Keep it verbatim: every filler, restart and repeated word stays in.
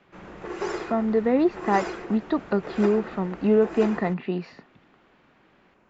From the very start we took a cue from European countries.